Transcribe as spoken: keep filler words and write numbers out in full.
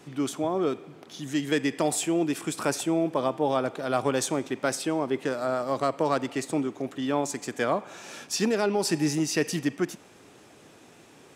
de soins euh, qui vivaient des tensions, des frustrations par rapport à la, à la relation avec les patients, avec à, à rapport à des questions de compliance, et cetera. Généralement, c'est des initiatives, des petites